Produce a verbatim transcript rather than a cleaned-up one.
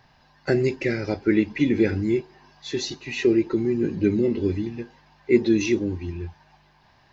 Annéquart appelé Pilvernier se situe sur les communes de Mondreville et de Gironville.